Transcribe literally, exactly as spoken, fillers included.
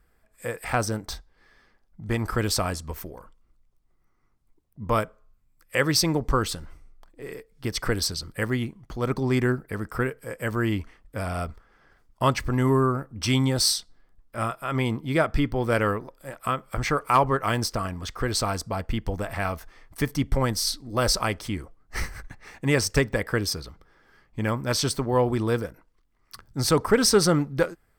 it hasn't been criticized before. But every single person gets criticism. Every political leader, every every uh, entrepreneur, genius. Uh, I mean, you got people that are, I'm, I'm sure Albert Einstein was criticized by people that have fifty points less I Q. And he has to take that criticism. You know, that's just the world we live in. And so criticism,